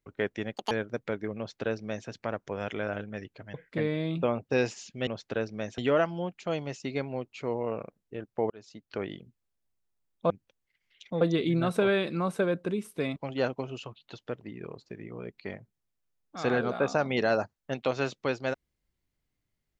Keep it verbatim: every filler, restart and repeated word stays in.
porque tiene que tener de perder unos tres meses para poderle dar el medicamento. Ok. Entonces, menos tres meses. Llora mucho y me sigue mucho el pobrecito y Oye, y no se ve, no se ve triste. con- ya con sus ojitos perdidos, te digo de que se le nota esa Ala. mirada. Entonces, pues me da